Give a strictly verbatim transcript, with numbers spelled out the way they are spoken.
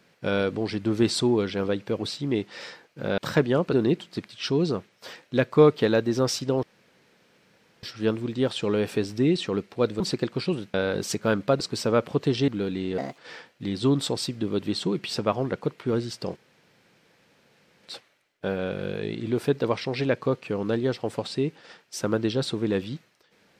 Euh, bon, j'ai deux vaisseaux, j'ai un Viper aussi, mais euh, très bien, pas donné, toutes ces petites choses. La coque, elle a des incidents, je viens de vous le dire, sur le F S D, sur le poids de votre... C'est quelque chose, euh, c'est quand même pas, parce que ça va protéger le, les, euh, les zones sensibles de votre vaisseau, et puis ça va rendre la coque plus résistante. Euh, et le fait d'avoir changé la coque en alliage renforcé, ça m'a déjà sauvé la vie.